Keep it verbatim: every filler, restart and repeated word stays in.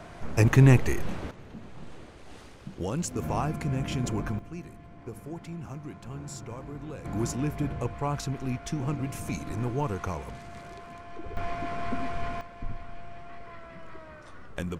and connected. Once the five connections were completed, the fourteen hundred ton starboard leg was lifted approximately two hundred feet in the water column. And the